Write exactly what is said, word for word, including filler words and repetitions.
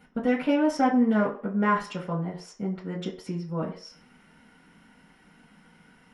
But there came a sudden note of masterfulness into the gypsy's voice.